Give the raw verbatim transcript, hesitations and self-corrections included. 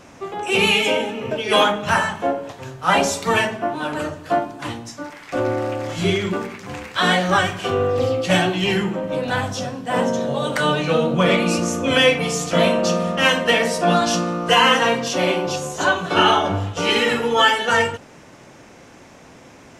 In your path I spread my welcome mat. You I like, can you imagine that? Although your ways may be strange and there's much that I change, somehow you I like.